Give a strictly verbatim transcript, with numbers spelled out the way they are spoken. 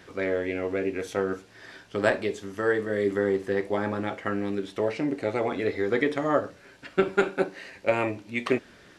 there, you know, ready to serve. So that gets very, very, very thick. Why am I not turning on the distortion? Because I want you to hear the guitar. um, you can